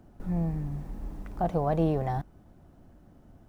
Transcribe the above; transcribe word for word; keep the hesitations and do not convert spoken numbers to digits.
อืมก็ถือว่าดีอยู่นะ